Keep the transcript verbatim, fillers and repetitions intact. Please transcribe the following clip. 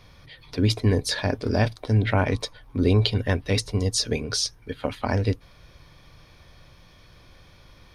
Twisting its head left and right, blinking and testing its wings, before finally